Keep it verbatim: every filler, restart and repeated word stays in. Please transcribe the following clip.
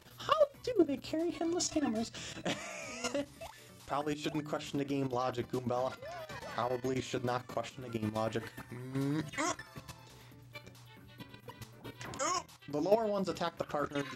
How do they carry endless hammers? Probably shouldn't question the game logic, Goombella. Probably should not question the game logic. Mm-hmm. The lower ones attack the partner,